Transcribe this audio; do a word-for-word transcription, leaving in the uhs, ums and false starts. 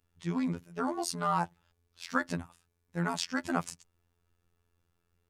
doing, the, they're almost not strict enough. They're not strict enough to